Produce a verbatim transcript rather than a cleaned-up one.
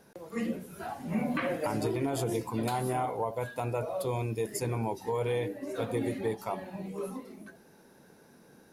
Angelina Jolie ku mwanya wa gatandatu ndetse n'umugore we David Beckham